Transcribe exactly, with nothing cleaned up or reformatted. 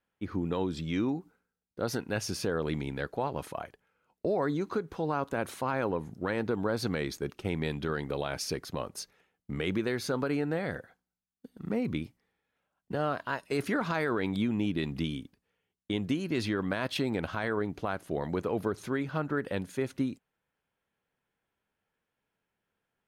who knows you doesn't necessarily mean they're qualified. Or you could pull out that file of random resumes that came in during the last six months. Maybe there's somebody in there. Maybe. Now, I, if you're hiring, you need Indeed. Indeed is your matching and hiring platform with over three hundred fifty